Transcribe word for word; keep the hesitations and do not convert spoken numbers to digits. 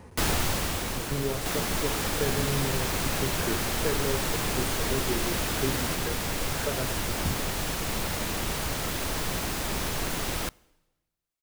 vouloir sortir fermement plutôt que permettre de se révéler très vite, parasite.